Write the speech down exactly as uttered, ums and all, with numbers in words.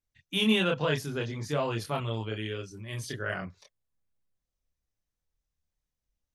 any of the places that you can see all these fun little videos and Instagram.